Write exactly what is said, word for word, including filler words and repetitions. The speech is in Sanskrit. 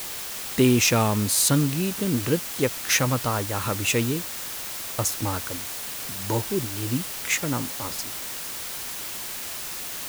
तेषां सङ्गीतनृत्यक्षमतायाः विषये अस्माकं बहु निरीक्षणम् आसीत्।